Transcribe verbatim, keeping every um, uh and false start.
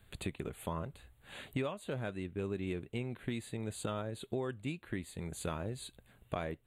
particular font. You also have the ability of increasing the size or decreasing the size by